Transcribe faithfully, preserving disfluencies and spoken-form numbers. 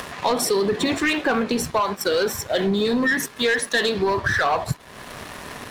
Also, the tutoring committee sponsors a numerous peer study workshops